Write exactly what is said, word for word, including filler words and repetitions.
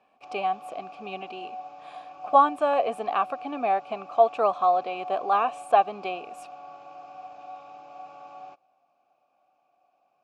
dance, and community. Kwanzaa is an African American cultural holiday that lasts seven days.